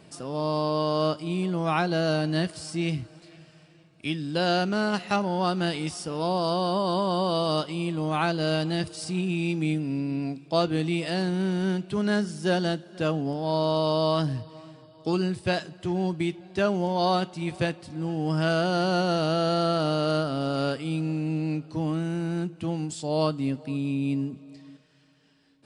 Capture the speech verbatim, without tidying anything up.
إسرائيل على نفسه إلا ما حرم إسرائيل على نفسه من قبل أن تنزل التوراة قل فأتوا بالتوراة فاتلوها إن كنتم صادقين